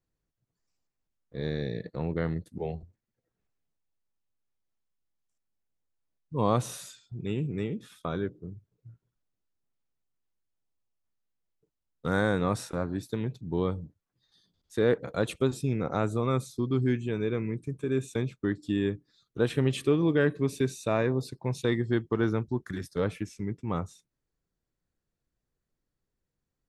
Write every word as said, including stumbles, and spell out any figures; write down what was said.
É, é um lugar muito bom. Nossa, nem, nem me fale, pô. É, nossa, a vista é muito boa. Você, é, tipo assim, a zona sul do Rio de Janeiro é muito interessante porque praticamente todo lugar que você sai, você consegue ver, por exemplo, o Cristo. Eu acho isso muito massa.